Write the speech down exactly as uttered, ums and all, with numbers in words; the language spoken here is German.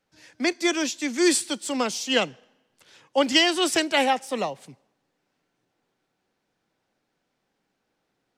mit dir durch die Wüste zu marschieren und Jesus hinterher zu laufen.